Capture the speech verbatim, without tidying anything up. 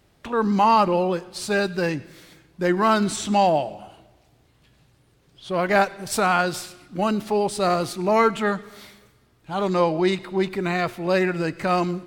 model, it said they they run small. So I got a size, one full size larger. I don't know, a week, week and a half later, they come